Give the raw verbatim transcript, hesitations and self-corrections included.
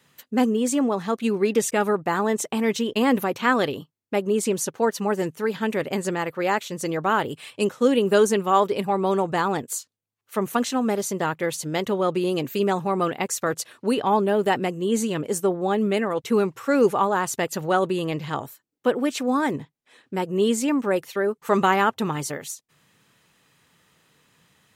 Magnesium will help you rediscover balance, energy, and vitality. Magnesium supports more than three hundred enzymatic reactions in your body, including those involved in hormonal balance. From functional medicine doctors to mental well-being and female hormone experts, we all know that magnesium is the one mineral to improve all aspects of well-being and health. But which one? Magnesium Breakthrough from Bioptimizers.